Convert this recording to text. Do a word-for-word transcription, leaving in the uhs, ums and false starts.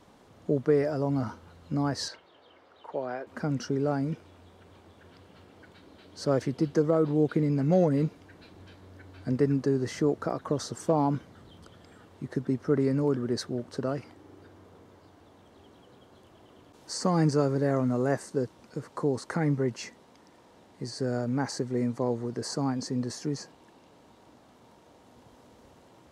albeit along a nice quiet country lane. So if you did the road walking in the morning and didn't do the shortcut across the farm, you could be pretty annoyed with this walk today. Signs over there on the left that, of course, Cambridge is uh, massively involved with the science industries.